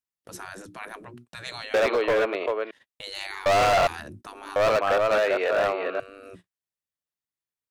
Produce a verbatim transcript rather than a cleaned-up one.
pues a veces, por ejemplo, te digo yo, te digo yo, mi joven, y llegaba, tomaba la casa y era un